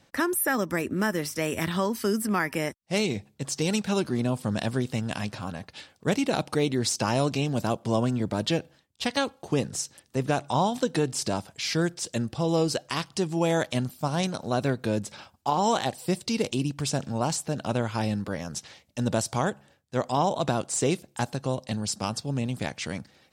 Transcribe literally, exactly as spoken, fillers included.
Come celebrate Mother's Day at Whole Foods Market. Hey, it's Danny Pellegrino from Everything Iconic. Ready to upgrade your style game without blowing your budget? Check out Quince. They've got all the good stuff, shirts and polos, activewear, and fine leather goods, all at fifty to eighty percent less than other high-end brands. And the best part? They're all about safe, ethical, and responsible manufacturing.